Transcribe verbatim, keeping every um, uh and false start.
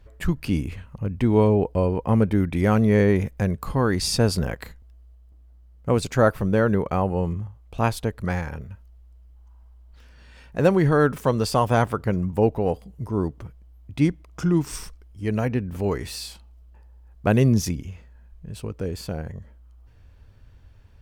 Tuki, a duo of Amadou Diagne and Corey Sesnek. That was a track from their new album, Plastic Man. And then we heard from the South African vocal group, Deep Kloof United Voice. Baninzi is what they sang.